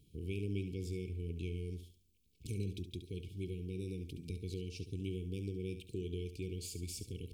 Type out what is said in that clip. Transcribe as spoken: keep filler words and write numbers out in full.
véleményvezér, hogy nem tudtuk, hogy mi van benne, nem tudták az olvasók, hogy mi van benne, mert egy kódolt ilyen össze-vissza karakter